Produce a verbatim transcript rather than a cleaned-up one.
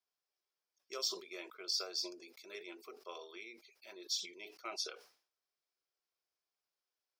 He also began criticizing the Canadian Football League and its unique concept.